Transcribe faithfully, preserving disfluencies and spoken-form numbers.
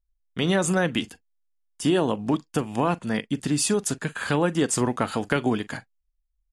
Меня знобит. Тело будто ватное и трясется, как холодец в руках алкоголика.